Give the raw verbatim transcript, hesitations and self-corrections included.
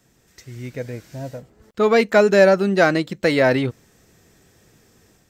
ठीक है, देखते हैं तब। तो भाई कल देहरादून जाने की तैयारी हो